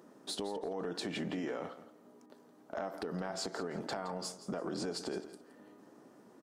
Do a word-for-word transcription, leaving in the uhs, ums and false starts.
restore order to Judea after massacring towns that resisted.